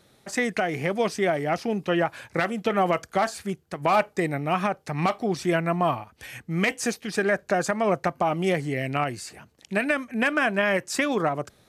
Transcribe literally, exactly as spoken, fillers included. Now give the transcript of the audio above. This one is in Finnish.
Aseita ei hevosia ei asuntoja, ravintona ovat kasvit, vaatteina nahat, makuusijana maa. Metsästys elättää samalla tapaa miehiä ja naisia. Nämä näet seuraavat